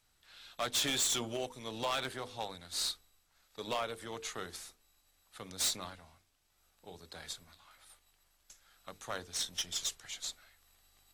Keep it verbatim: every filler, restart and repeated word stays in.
I choose to walk in the light of your holiness, the light of your truth, from this night on, all the days of my life. I pray this in Jesus' precious name.